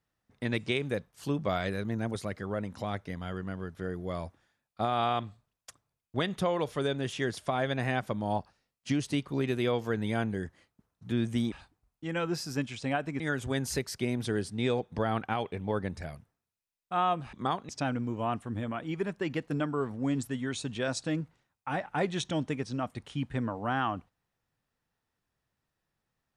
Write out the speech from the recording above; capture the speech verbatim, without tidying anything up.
in a game that flew by. I mean, that was like a running clock game. I remember it very well. Um, win total for them this year is five and a half them all, juiced equally to the over and the under. Do the you know this is interesting? I think Mountaineers win six games, or is Neil Brown out in Morgantown? Um, Mountain. It's time to move on from him. Even if they get the number of wins that you're suggesting, I, I just don't think it's enough to keep him around.